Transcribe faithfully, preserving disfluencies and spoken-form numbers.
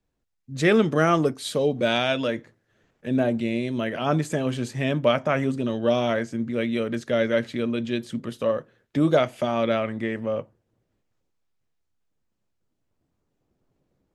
Jaylen Brown looked so bad, like in that game. Like I understand it was just him, but I thought he was gonna rise and be like, "Yo, this guy's actually a legit superstar." Dude got fouled out and gave up.